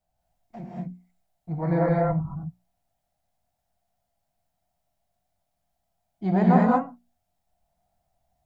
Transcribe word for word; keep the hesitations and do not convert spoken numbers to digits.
Igual era. Y velo,